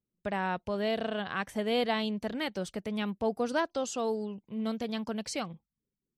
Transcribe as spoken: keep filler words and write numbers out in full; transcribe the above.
para poder acceder a internet os que teñan poucos datos ou non teñan conexión?